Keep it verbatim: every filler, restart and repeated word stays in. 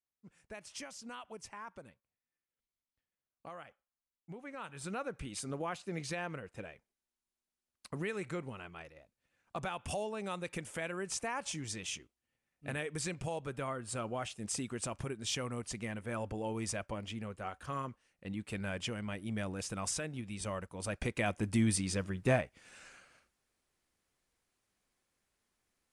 That's just not what's happening. All right, moving on. There's another piece in the Washington Examiner today. A really good one, I might add, about polling on the Confederate statues issue. And it was in Paul Bedard's uh, Washington Secrets. I'll put it in the show notes again, available always at Bongino dot com. And you can uh, join my email list, and I'll send you these articles. I pick out the doozies every day.